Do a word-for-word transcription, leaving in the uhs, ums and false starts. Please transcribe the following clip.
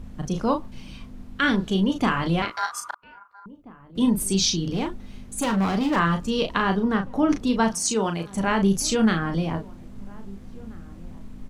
anche in Italia, in Sicilia, siamo arrivati ad una coltivazione tradizionale